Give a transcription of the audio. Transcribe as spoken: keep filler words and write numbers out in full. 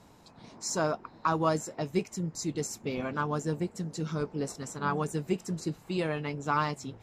So I was a victim to despair, and I was a victim to hopelessness, and I was a victim to fear and anxiety.